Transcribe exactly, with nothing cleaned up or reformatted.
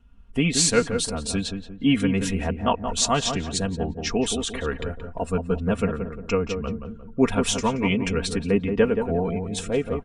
These circumstances, even if he had not precisely resembled Chaucer's character of a benevolent clergyman, would have strongly interested Lady Delacour in his favour.